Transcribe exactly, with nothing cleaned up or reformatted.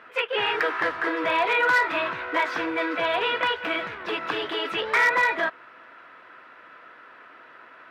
치킨 꾹꾹 내를 원해 맛있는 데리베이크 뒤튀기지 않아도